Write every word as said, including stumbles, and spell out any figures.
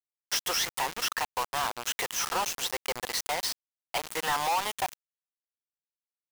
Στους Ιταλούς Καρμπονάρους και τους Ρώσους Δεκεμβριστές ενδυναμώνει τα